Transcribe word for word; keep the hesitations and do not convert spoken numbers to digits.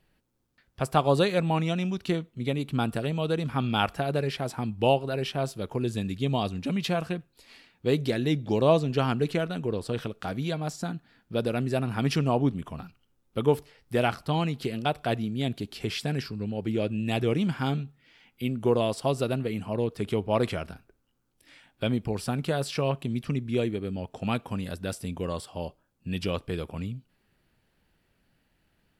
پس تقاضای ارمانیان این بود که میگن یک منطقه ما داریم، هم مرتع درش هست، هم باغ درش هست و کل زندگی ما از اونجا میچرخه و یک گله گراز اونجا حمله کردن، گرازهای خیلی قوی هم هستن و دارن میزنن همه چیو نابود میکنن. و گفت درختانی که انقدر قدیمی ان که کشتنشون رو ما به یاد نداریم هم این گرازها زدن و اینها رو تکه و پاره کردند. و میپرسن که از شاه که میتونی بیای و به ما کمک کنی از دست این گرازها نجات پیدا کنیم؟